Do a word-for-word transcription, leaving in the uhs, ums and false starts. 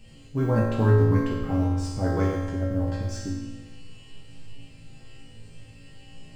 We went toward the Winter Palace by way of the Admiralty.